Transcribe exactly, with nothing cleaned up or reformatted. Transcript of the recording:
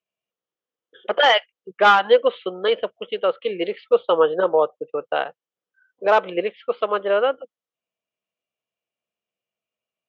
पता है, गाने को सुनना ही सब कुछ नहीं होता, उसके लिरिक्स को समझना बहुत कुछ होता है। अगर आप लिरिक्स को समझ रहे हो ना तो